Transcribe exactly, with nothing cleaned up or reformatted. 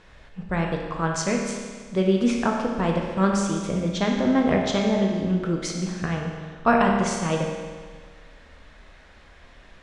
Private concerts, the ladies occupy the front seats and the gentlemen are generally in groups behind or at the side of